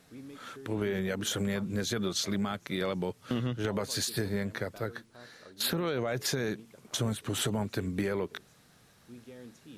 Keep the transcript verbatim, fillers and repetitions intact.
povie, ja by som ne, nezjedol slimáky alebo uh-huh. žabacie stehienka, tak syrové vajce svojím spôsobom ten bielok